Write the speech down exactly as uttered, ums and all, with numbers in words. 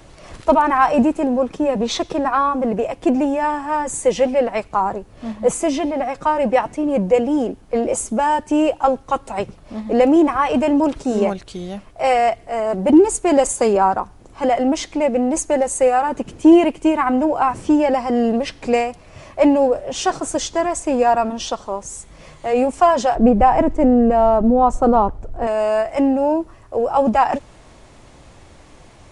طبعا عائدتي الملكية بشكل عام اللي بيأكد لي إياها السجل العقاري. السجل العقاري بيعطيني الدليل الإثباتي القطعي لمين عائد الملكية. الملكية. آآ آآ بالنسبة للسيارة، هلا المشكلة بالنسبة للسيارات كتير كتير عم نوقع فيها لهالمشكلة، إنه شخص اشترى سيارة من شخص يفاجأ بدائرة المواصلات إنه أو دائرة